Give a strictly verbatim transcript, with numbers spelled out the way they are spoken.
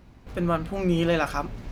เป็นวันพรุ่งนี้เลยล่ะครับ